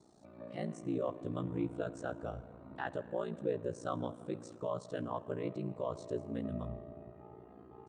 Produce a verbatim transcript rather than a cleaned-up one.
Hence the optimum reflux occurs at a point where the sum of fixed cost and operating cost is minimum.